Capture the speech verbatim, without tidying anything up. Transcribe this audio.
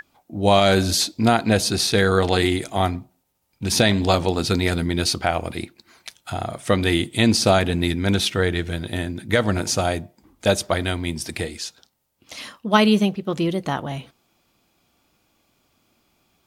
was not necessarily on the same level as any other municipality. Uh, from the inside and the administrative and, and governance side, that's by no means the case. Why do you think people viewed it that way?